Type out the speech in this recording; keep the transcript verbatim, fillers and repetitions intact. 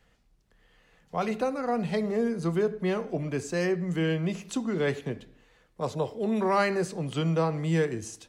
Weil ich dann daran hänge, so wird mir um desselben willen nicht zugerechnet, was noch Unreines und Sünde an mir ist.